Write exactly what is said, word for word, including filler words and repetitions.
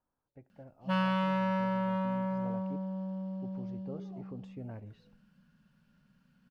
Respecte als altres inclouen els membres de l'equip, opositors i funcionaris.